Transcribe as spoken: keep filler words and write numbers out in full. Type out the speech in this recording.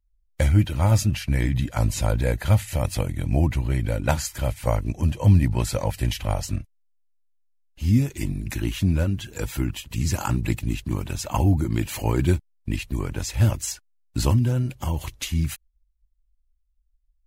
erhöht rasend schnell die Anzahl der Kraftfahrzeuge, Motorräder, Lastkraftwagen und Omnibusse auf den Straßen. Hier in Griechenland erfüllt dieser Anblick nicht nur das Auge mit Freude, nicht nur das Herz, sondern auch tief